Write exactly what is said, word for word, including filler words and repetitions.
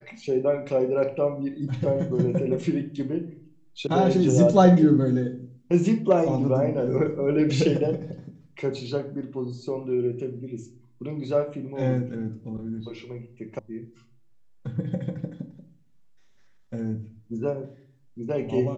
şeyden kaydıraktan bir ipten böyle teleferik gibi Her şey zipline gibi böyle. Zipline Anladım. gibi aynen öyle bir şeyden kaçacak bir pozisyon da üretebiliriz. Bunun güzel filmi olur. Evet evet olabilir. Hoşuma gitti. Evet. Güzel. Güzel. Vallahi